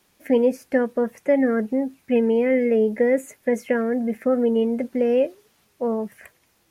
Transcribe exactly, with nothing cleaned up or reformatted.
Finished top of the Northern Premier League's first round before winning the play-off.